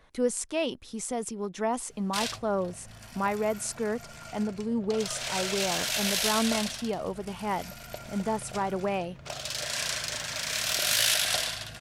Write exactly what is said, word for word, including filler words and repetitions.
To escape, he says he will dress in my clothes, my red skirt and the blue waist I wear, and the brown mantilla over the head, and thus ride away.